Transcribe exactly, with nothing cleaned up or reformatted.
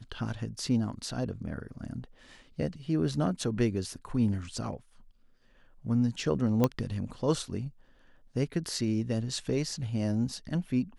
Tot had seen outside of Merryland, yet he was not so big as the Queen herself. When the children looked at him closely, they could see that his face and hands and feet